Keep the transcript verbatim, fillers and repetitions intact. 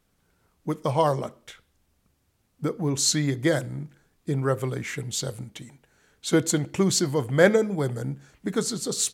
with the harlot that we'll see again in Revelation seventeen. So it's inclusive of men and women because it's a